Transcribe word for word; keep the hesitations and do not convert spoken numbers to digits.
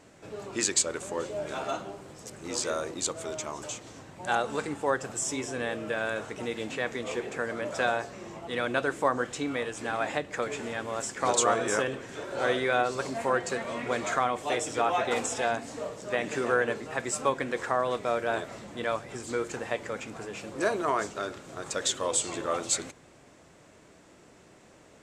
He's excited for it. He's uh, he's up for the challenge. Uh, looking forward to the season and uh, the Canadian Championship tournament. Uh, you know, another former teammate is now a head coach in the M L S, Carl That's Robinson. Right, yeah. Are you uh, looking forward to when Toronto faces off against uh, Vancouver? And have you, have you spoken to Carl about uh, you know, his move to the head coaching position? Yeah, no, I I, I texted Carl as soon as he got it and said,